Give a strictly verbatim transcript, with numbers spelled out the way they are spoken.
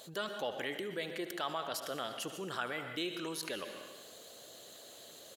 एकदां कॉपरेटीव बँकेंत कामाक आसतना चुकून हांवें डे क्लोज केलो.